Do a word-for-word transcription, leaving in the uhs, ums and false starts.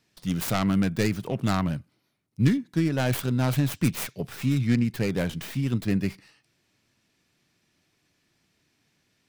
die we samen met David opnamen. Nu kun je luisteren naar zijn speech op vier juni tweeduizend vierentwintig